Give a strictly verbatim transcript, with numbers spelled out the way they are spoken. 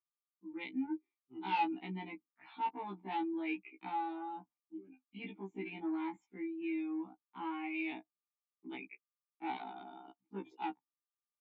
written. Mm-hmm. Um, and then a couple of them, like uh, Beautiful City and Alas for You, I like uh, flipped up